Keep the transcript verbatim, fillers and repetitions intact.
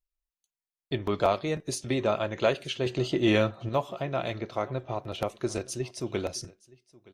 In Bulgarien ist weder eine gleichgeschlechtliche Ehe noch eine eingetragene Partnerschaft gesetzlich zugelassen.